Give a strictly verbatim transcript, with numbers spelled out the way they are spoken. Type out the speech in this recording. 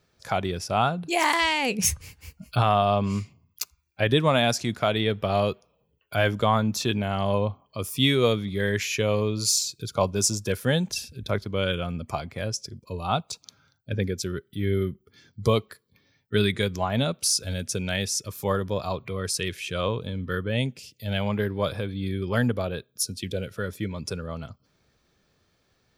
Qadi Asad. Yay! um, I did want to ask you, Qadi, about, I've gone to now a few of your shows. It's called This Is Different. I talked about it on the podcast a lot. I think it's a, you book really good lineups, and it's a nice, affordable, outdoor, safe show in Burbank. And I wondered, what have you learned about it since you've done it for a few months in a row now?